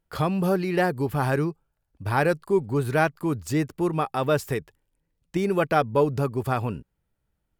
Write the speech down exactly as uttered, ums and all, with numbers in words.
खम्भलिडा गुफाहरू भारतको गुजरातको जेतपुरमा अवस्थित तिनवटा बौद्ध गुफा हुन्।